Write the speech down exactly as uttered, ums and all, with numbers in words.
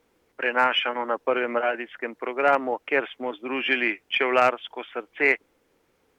prenašano na prvem radijskem programu, kjer smo združili čevljarsko srce